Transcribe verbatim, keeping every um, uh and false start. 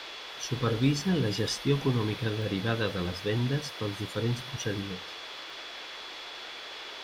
Supervisa la gestió econòmica derivada de les vendes pels diferents procediments.